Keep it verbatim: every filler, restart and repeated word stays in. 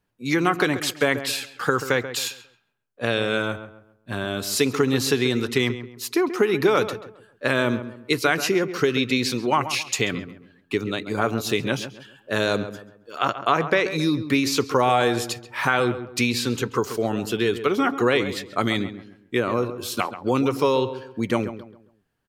you're not going to expect perfect uh, uh, synchronicity in the team. Still pretty good. Um, it's actually a pretty decent watch, Tim, given that you haven't seen it. Um, I, I bet you'd be surprised how decent a performance it is, but it's not great. I mean, you know, it's not wonderful. We don't